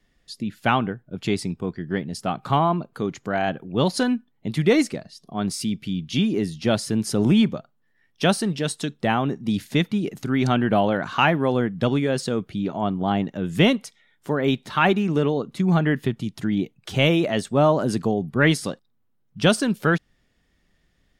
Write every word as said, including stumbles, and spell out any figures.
the founder of chasing poker greatness dot com, Coach Brad Wilson. And today's guest on C P G is Justin Saliba. Justin just took down the five thousand three hundred dollars High Roller W S O P online event for a tidy little two hundred fifty-three thousand as well as a gold bracelet. Justin first